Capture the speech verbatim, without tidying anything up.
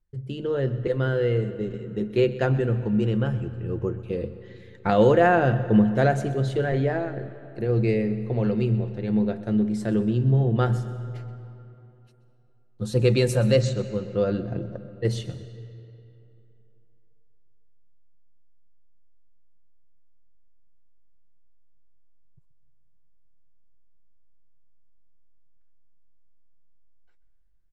Destino el tema de, de, de qué cambio nos conviene más, yo creo, porque ahora, como está la situación allá, creo que es como lo mismo, estaríamos gastando quizá lo mismo o más. No sé qué piensas de eso, en cuanto al, al al precio.